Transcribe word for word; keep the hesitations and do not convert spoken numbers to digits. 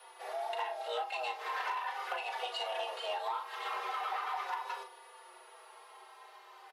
at looking at putting a pigeon into your loft.